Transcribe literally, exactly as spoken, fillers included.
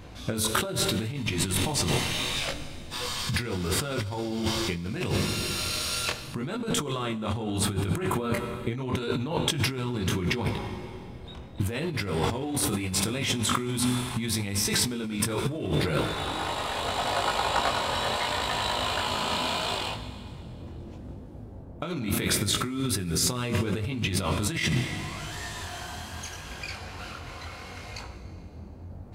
as close to the hinges as possible. Drill the third hole in the middle. Remember to align the holes with the brickwork in order not to drill into a joint. Then drill holes for the installation screws using a six millimeter wall drill. Only fix the screws in the side where the hinges are positioned.